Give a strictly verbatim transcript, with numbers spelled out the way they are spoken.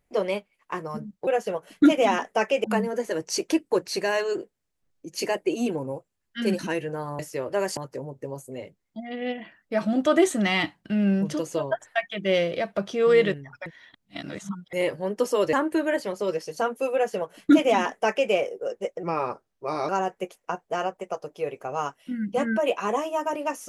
とね、あの、ブラシも手でだけでお金を出せばち結構違う、違っていいもの手に入るなですよ。だからなって思ってますね。えー、いや本当ですね。うん、ちょっと出すだけでやっぱ キューオーエル って、うん、ね、本当そうです。シャンプーブラシもそうですし、シャンプーブラシも手でだけで、でまあ、洗ってき、洗ってた時よりかは、やっぱり洗い上がりがす